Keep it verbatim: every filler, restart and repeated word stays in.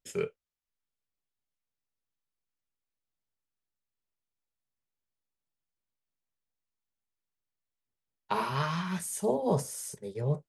す。ああ、そうっすね。4